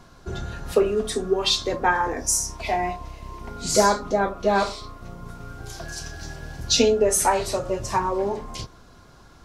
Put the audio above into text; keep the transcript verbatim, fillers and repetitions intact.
for you to wash the banners. Okay, dab, dab, dab. Change the sides of the towel.